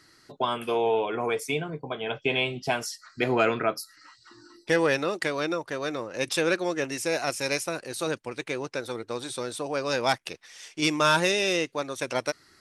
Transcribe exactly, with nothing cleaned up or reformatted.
cuando los vecinos, mis compañeros, tienen chance de jugar un rato. Qué bueno, qué bueno, qué bueno. Es chévere como quien dice hacer esa- esos deportes que gustan, sobre todo si son esos juegos de básquet. Y más eh, cuando se trata